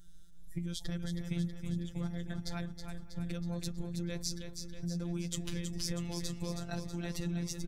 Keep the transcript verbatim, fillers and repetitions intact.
Feel time and feel is right and time. Get multiple bullets, and then the way to play to sell multiple and as bullet at least.